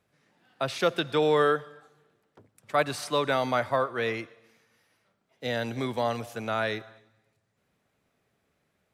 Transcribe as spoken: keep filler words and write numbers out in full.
I shut the door, tried to slow down my heart rate, and move on with the night.